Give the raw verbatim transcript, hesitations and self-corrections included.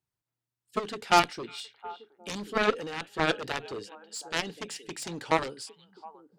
Filter cartridge, inflow and outflow adapters, span fix fixing collars,